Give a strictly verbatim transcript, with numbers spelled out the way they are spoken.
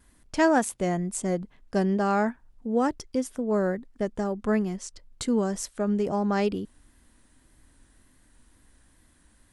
Tell us then, said Gundar, what is the word that thou bringest to us from the Almighty?